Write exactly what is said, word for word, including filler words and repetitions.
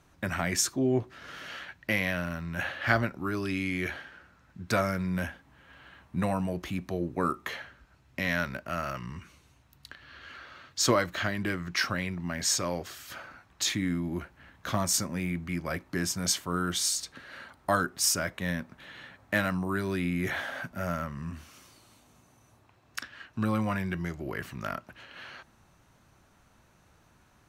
in high school and haven't really done normal people work. And um, so I've kind of trained myself to constantly be like business first, art second, and I'm really, um, I'm really wanting to move away from that.